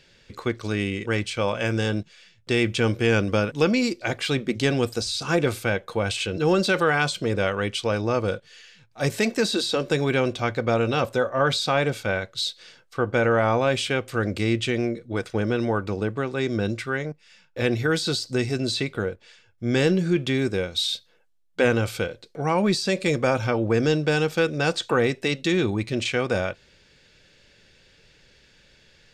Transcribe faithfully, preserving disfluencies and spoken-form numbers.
quickly, Rachel, and then Dave, jump in. But let me actually begin with the side effect question. No one's ever asked me that, Rachel. I love it. I think this is something we don't talk about enough. There are side effects for better allyship, for engaging with women more deliberately, mentoring. And here's this, the hidden secret. Men who do this benefit. We're always thinking about how women benefit, and that's great. They do. We can show that.